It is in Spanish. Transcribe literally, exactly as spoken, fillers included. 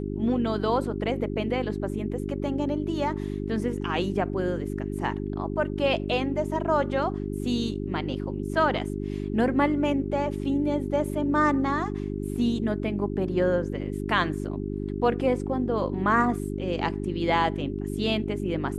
uno, dos o tres, depende de los pacientes que tenga en el día, entonces ahí ya puedo descansar, ¿no? Porque en desarrollo sí manejo mis horas. Normalmente fines de semana sí no tengo periodos de descanso, porque es cuando más eh, actividad en pacientes y demás